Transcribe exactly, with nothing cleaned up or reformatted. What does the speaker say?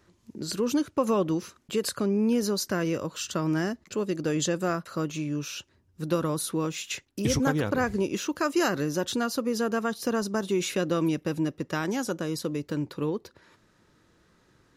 Z różnych powodów dziecko nie zostaje ochrzczone. Człowiek dojrzewa, wchodzi już w dorosłość i, I jednak pragnie i szuka wiary. Zaczyna sobie zadawać coraz bardziej świadomie pewne pytania, zadaje sobie ten trud.